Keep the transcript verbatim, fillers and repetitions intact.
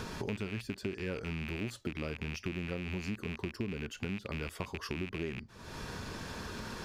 unterrichtete er im berufsbegleitenden Studiengang Musik- und Kulturmanagement an der Fachhochschule Bremen.